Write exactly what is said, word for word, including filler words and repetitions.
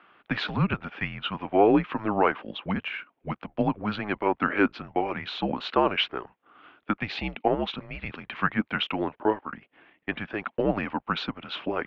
They saluted the thieves with a volley from their rifles, which, with the bullet whizzing about their heads and bodies, so astonished them that they seemed almost immediately to forget their stolen property and to think only of a precipitous flight.